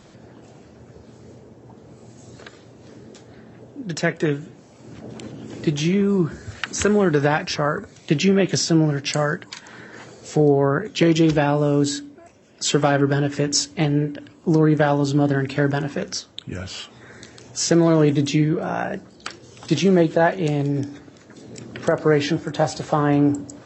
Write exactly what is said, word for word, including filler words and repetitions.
Detective, did you, similar to that chart, did you make a similar chart for J J Vallo's survivor benefits and Lori Vallo's mother and care benefits? Yes. Similarly, did you uh, did you make that in preparation for testifying